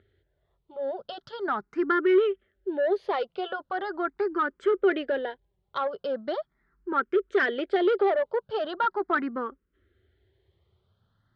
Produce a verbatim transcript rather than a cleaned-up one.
ମୁଁ ଏଠି ନଥିବା ବେଳେ ମୋ ସାଇକେଲ ଉପରେ ଗୋଟେ ଗଛ ପଡ଼ିଗଲା, ଆଉ ଏବେ ମତେ ଚାଲି ଚାଲି ଘରକୁ ଫେରିବାକୁ ପଡ଼ିବ।